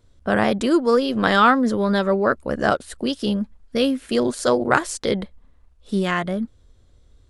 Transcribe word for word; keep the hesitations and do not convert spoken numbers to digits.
But I do believe my arms will never work without squeaking. They feel so rusted," he added.